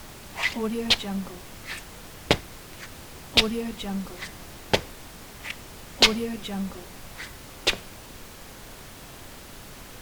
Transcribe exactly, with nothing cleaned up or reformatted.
Audio Jungle. Audio Jungle. Audio Jungle.